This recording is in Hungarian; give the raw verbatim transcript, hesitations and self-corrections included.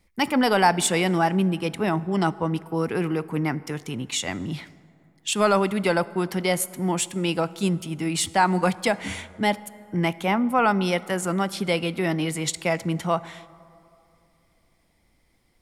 Nekem legalábbis a január mindig egy olyan hónap, amikor örülök, hogy nem történik semmi. És valahogy úgy alakult, hogy ezt most még a kinti idő is támogatja, mert nekem valamiért ez a nagy hideg egy olyan érzést kelt, mintha